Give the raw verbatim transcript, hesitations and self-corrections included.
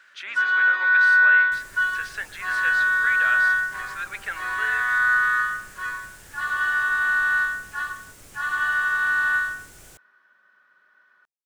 Jesus, we're no longer slaves to sin. Jesus has freed us so that we can live